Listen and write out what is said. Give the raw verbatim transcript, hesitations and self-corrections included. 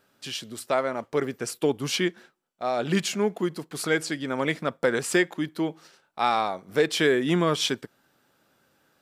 че ще доставя на първите сто души а, лично, които в последствие ги намалих на петдесет, които а, вече имаше